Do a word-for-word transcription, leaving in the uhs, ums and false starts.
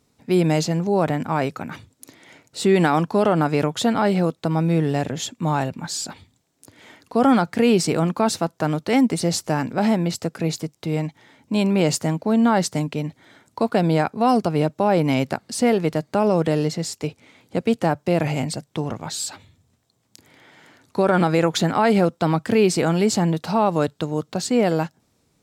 viimeisen vuoden aikana. Syynä on koronaviruksen aiheuttama myllerrys maailmassa. Koronakriisi on kasvattanut entisestään vähemmistökristittyjen, niin miesten kuin naistenkin, kokemia valtavia paineita selvitä taloudellisesti ja pitää perheensä turvassa. Koronaviruksen aiheuttama kriisi on lisännyt haavoittuvuutta siellä,